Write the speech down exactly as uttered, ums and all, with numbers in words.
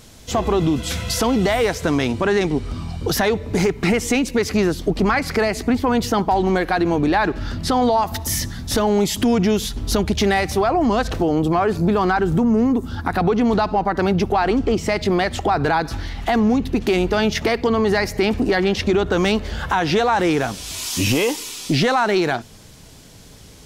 Só produtos, são ideias também. Por exemplo, saiu recentes pesquisas, o que mais cresce, principalmente em São Paulo, no mercado imobiliário, são lofts, são estúdios, são kitnets. O Elon Musk, pô, um dos maiores bilionários do mundo, acabou de mudar para um apartamento de quarenta e sete metros quadrados. É muito pequeno, então a gente quer economizar esse tempo e a gente criou também a gelareira. G? Gelareira.